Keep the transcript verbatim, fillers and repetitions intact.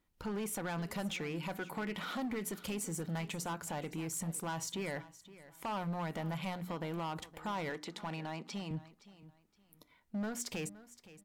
Police around the country have recorded hundreds of cases of nitrous oxide abuse since last year, far more than the handful they logged prior to twenty nineteen. Most cases